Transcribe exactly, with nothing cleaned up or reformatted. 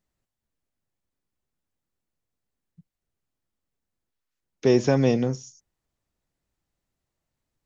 Pesa menos.